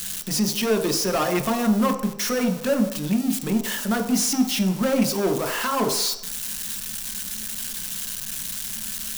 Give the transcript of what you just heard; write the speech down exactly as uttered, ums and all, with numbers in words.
Missus Jervis, said I, if I am not betrayed, don't leave me, and I beseech you, raise all the house.